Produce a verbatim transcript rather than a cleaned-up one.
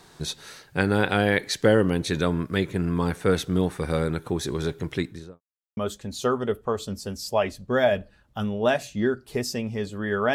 And I, I experimented on making my first meal for her, and of course it was a complete disaster. Most conservative person since sliced bread, unless you're kissing his rear end.